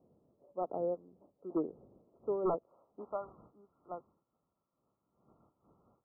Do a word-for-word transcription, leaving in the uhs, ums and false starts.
what I am today. So like if I'm if like